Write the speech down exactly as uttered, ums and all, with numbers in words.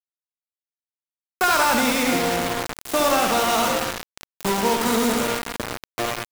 さらに空は遠く